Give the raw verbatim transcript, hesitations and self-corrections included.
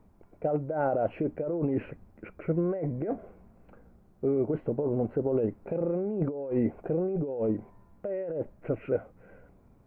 Caldara, Ceccaronis, Crneg, uh, questo proprio non si può leggere, Crnigoi, Crnigoi, Perez,